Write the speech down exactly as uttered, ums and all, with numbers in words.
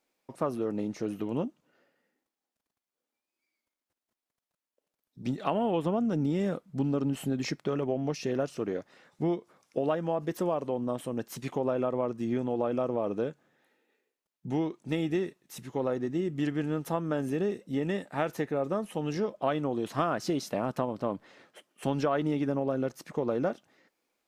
Çok fazla örneğin çözdü bunun. Bi- Ama o zaman da niye bunların üstüne düşüp de öyle bomboş şeyler soruyor? Bu olay muhabbeti vardı ondan sonra. Tipik olaylar vardı, yığın olaylar vardı. Bu neydi? Tipik olay dediği birbirinin tam benzeri yeni her tekrardan sonucu aynı oluyor. Ha şey işte ha tamam tamam. Sonucu aynıya giden olaylar tipik olaylar.